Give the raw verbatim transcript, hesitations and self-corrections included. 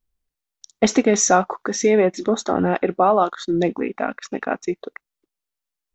Es tikai saku, ka sievietes Bostonā ir bālākas un neglītākas nekā citur.